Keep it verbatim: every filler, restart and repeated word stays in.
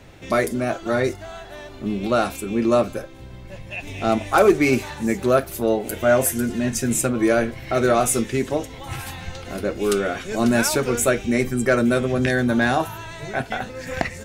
biting that right and left, and we loved it. Um, I would be neglectful if I also didn't mention some of the other awesome people uh, that were uh, on that trip. Looks like Nathan's got another one there in the mouth.